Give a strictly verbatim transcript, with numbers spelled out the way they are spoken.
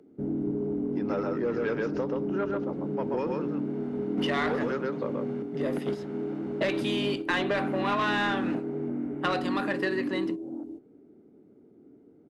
E, nas, e as vendas então, tu já fez uma boa. Já, já fiz. É que a Embracon, ela, ela tem uma carteira de cliente